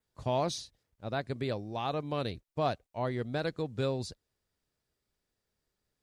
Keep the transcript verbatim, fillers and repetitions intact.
Costs? Now, that can be a lot of money, but are your medical bills